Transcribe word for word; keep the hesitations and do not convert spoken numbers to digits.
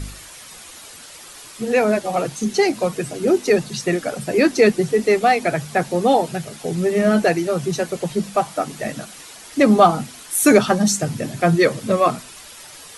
でもなんかほら、ちっちゃい子ってさ、よちよちしてるからさ、よちよちしてて前から来た子の、なんかこう胸のあたりの T シャツをこう引っ張ったみたいな。でもまあ、すぐ離したみたいな感じよ。まあ